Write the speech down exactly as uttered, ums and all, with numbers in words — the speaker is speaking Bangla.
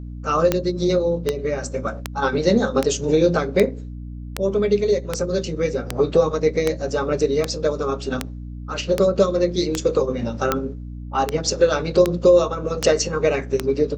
তাহলে যদি গিয়ে ও বের হয়ে আসতে পারে। আর আমি জানি আমাদের শরীরও থাকবে, অটোমেটিক্যালি এক মাসের মধ্যে ঠিক হয়ে যাবে। হয়তো আমাদেরকে যে আমরা যে রিহ্যাব সেন্টার কথা ভাবছিলাম, আর সেটা তো হয়তো আমাদেরকে ইউজ করতে হবে না, কারণ আর রিহ্যাব সেন্টার আমি তো তো আমার মন চাইছে না ওকে রাখতে, যদিও তো